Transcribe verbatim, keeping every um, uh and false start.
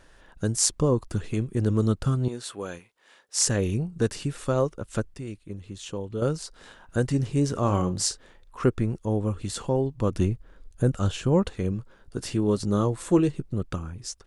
and spoke to him in a monotonous way, saying that he felt a fatigue in his shoulders and in his arms, creeping over his whole body, and assured him that he was now fully hypnotized.